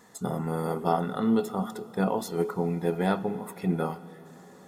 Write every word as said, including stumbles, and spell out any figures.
Die Maßnahme war in Anbetracht der Auswirkungen der Werbung auf Kinder